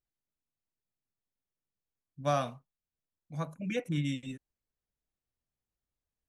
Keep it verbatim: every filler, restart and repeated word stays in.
Vâng, hoặc không biết thì